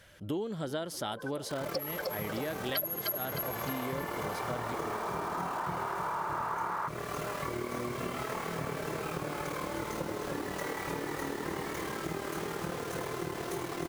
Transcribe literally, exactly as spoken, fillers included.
दोन हजार सात वर्सा तिणें idea glamour star of the year पुरस्कार जिखलो.